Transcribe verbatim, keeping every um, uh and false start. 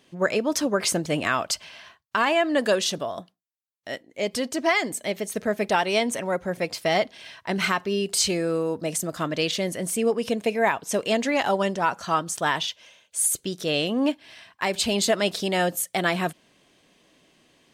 we're able to work something out. I am negotiable. It, it depends. If it's the perfect audience and we're a perfect fit, I'm happy to make some accommodations and see what we can figure out. So andreaowen.com slash speaking. I've changed up my keynotes and I have